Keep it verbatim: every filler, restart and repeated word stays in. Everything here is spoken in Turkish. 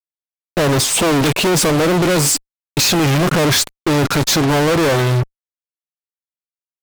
yani soldaki insanların biraz işin ucunu karıştırıyor, kaçırmaları yani.